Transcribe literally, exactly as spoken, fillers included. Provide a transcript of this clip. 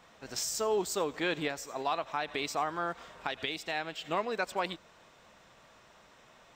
That is so, so good. He has a lot of high base armor, high base damage. Normally, that's why he